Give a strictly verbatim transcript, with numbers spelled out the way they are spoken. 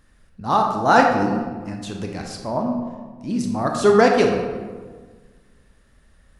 "Not likely," answered the Gascon. "These marks are regular."